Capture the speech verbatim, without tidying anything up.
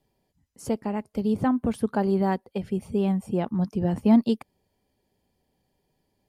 Se caracterizan por su calidad, eficiencia, motivación y